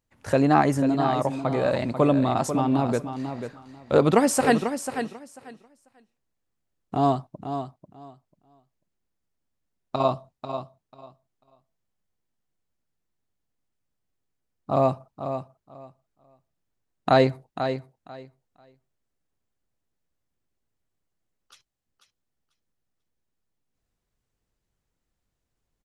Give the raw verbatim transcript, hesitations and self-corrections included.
تخليني عايز ان انا اروح حاجه، يعني كل ما اسمع عنها بجد. بتروح الساحل؟ بتروح الساحل اه اه اه اه اه اه ايوه ايوه ايوه